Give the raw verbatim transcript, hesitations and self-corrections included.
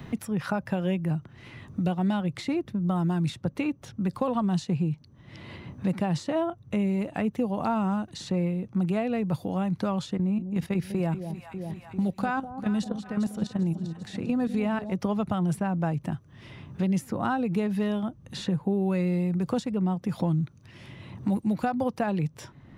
היא צריכה כרגע, ברמה הרגשית וברמה המשפטית, בכל רמה שהיא. וכאשר אה, הייתי רואה שמגיעה אליי בחורה עם תואר שני יפהפייה, מוכה במשך שתים עשרה שנים, כשהיא מביאה את רוב הפרנסה הביתה, ונשואה לגבר שהוא אה, בקושי גמר תיכון, מוכה ברוטלית,